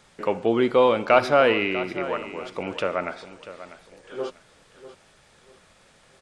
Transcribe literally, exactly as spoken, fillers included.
Con público en casa y, y bueno, pues con muchas ganas.